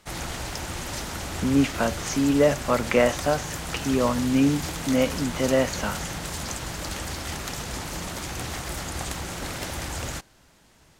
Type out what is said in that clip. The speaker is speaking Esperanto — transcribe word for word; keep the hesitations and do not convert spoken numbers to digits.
Ni facile forgesas, kio nin ne interesas.